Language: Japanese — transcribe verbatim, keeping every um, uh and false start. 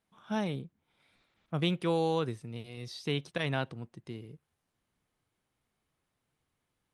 はい。まあ、勉強をですね、していきたいなと思ってて。